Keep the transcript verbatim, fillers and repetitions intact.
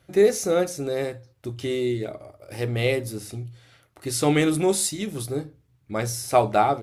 interessantes, né, do que ah, remédios assim, porque são menos nocivos, né? Mais saudáveis.